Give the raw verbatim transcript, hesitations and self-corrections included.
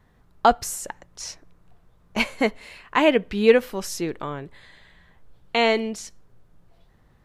upset. I had a beautiful suit on, and